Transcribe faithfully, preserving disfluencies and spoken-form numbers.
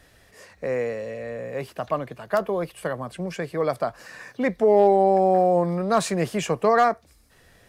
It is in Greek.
Ε, έχει τα πάνω και τα κάτω, έχει τους τραυματισμούς, έχει όλα αυτά. Λοιπόν, να συνεχίσω τώρα.